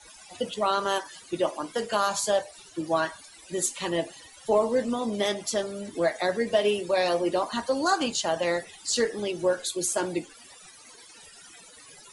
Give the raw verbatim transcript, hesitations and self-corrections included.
the drama. We don't want the gossip. We want this kind of forward momentum where everybody, while we don't have to love each other, certainly works with some degree